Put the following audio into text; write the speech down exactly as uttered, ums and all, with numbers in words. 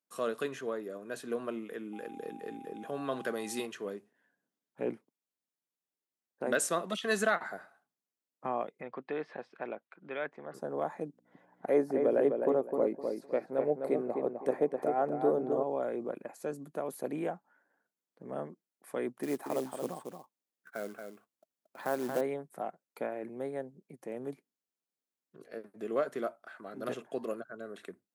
خارقين شويه او الناس اللي هم اللي هم متميزين شويه. حلو. طيب. بس ما نقدرش نزرعها. اه يعني كنت لسه هسألك دلوقتي مثلا واحد عايز يبقى لعيب كوره كويس، فاحنا ممكن نحط حته عنده ان هو يبقى الاحساس بتاعه سريع، تمام، فيبتدي يتحرك بسرعه. حلو حلو. هل ده ينفع كعلميا يتعمل؟ دلوقتي لا، ما عندناش القدره ان احنا نعمل كده.